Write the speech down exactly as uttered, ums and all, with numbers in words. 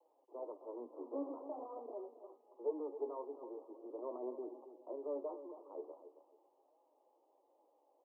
Leider verlinken. Du bist ein anderer. Wenn du es genau wissen willst, ist wieder nur meine Idee. Ein Soldat ist Kaiser.